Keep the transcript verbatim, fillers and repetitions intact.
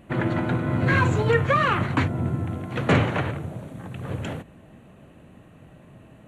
Ah, c'est le père!